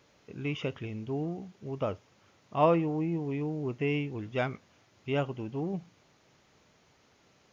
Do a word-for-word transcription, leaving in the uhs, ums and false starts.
ليه شكلين دو وداز. اي وي ويو وذي والجمع بياخدوا دو